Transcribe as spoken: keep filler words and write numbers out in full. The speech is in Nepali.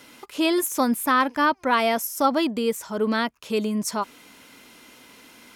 यो खेल संसारका प्राय सबै देशहरूमा खेलिन्छ।